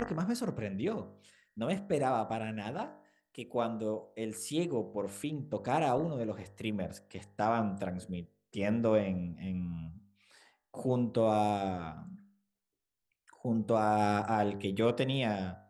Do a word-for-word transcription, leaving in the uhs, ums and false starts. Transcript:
lo que más me sorprendió. No me esperaba para nada que cuando el ciego por fin tocara a uno de los streamers que estaban transmitiendo en, en, junto a junto a, al que yo tenía